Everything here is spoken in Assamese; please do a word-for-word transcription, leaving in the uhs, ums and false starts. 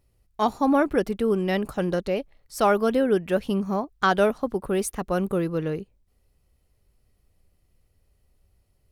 অসমৰ প্ৰতিটো উন্নয়ন খণ্ডতে স্বৰ্গদেউ ৰুদ্ৰসিংহ আদৰ্শ পুখুৰী স্থাপন কৰিবলৈ